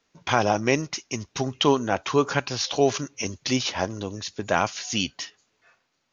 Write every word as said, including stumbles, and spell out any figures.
Parlament in puncto Naturkatastrophen endlich Handlungsbedarf sieht.